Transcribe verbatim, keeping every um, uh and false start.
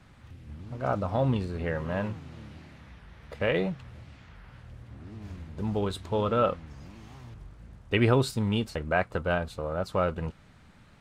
My God, the homies are here, man. Okay. Them boys pull it up. They be hosting meets like back to back, so that's why I've been